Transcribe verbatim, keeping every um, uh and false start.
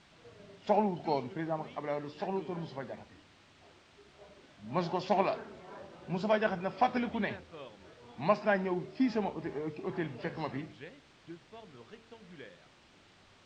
soxlawut ko woon président Abdoulaye Wade soxlawutoon Moustapha Diakhaté mas ko soxla Moustapha Diakhaté na fàttaliku ne mas naa ñëw fii sama hôtel bi fekk ma fi